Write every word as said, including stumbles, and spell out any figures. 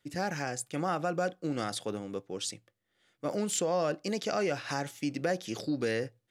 تر هست که ما اول باید اونو از خودمون بپرسیم و اون سوال اینه که آیا هر فیدبکی خوبه